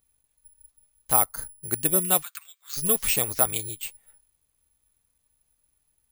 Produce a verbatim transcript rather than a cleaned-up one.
Tak, gdybym nawet mógł znów się zamienić.